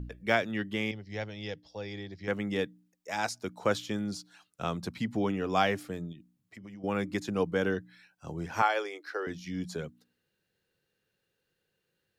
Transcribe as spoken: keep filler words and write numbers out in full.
gotten your game, if you haven't yet played it, if you haven't yet asked the questions um, to people in your life and people you want to get to know better, uh, we highly encourage you to